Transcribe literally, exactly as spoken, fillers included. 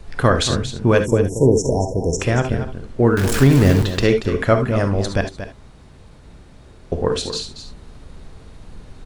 Carson, who had been finished after the captain, ordered three men to take the recovered animals back to the horses.